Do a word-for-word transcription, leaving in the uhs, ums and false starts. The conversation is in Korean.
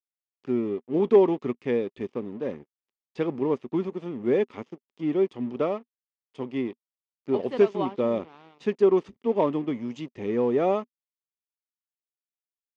그 오더로 그렇게 됐었는데 제가 물어봤어요. 고인솔께서는 왜 가습기를 전부 다 저기 그 없애라고 없앴습니까? 하셨구나. 실제로 습도가 어느 정도 유지되어야